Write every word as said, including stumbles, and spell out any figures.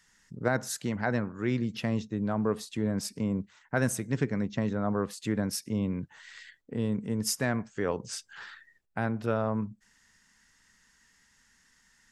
that scheme hadn't really changed the number of students in, hadn't significantly changed the number of students in, in, in STEM fields. And um,